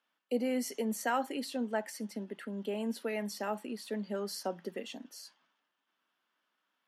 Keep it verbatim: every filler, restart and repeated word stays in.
It is in southeastern Lexington between Gainesway and Southeastern Hills subdivisions.